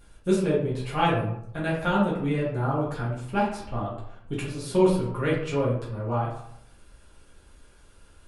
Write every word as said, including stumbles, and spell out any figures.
This led me to try them, and I found that we had now a kind of flax plant, which was a source of great joy to my wife.